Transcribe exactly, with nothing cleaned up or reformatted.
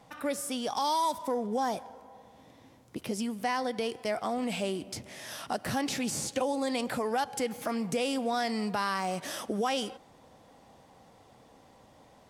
All for what? Because you validate their own hate. A country stolen and corrupted from day one by white